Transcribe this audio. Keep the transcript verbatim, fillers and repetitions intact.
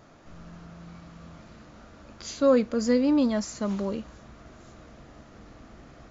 цой позови меня с собой